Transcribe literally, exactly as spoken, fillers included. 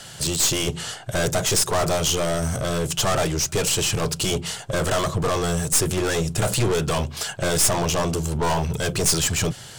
dzieci. Tak się składa, że wczoraj już pierwsze środki w ramach obrony cywilnej trafiły do samorządów, bo pięćset osiemdziesiąt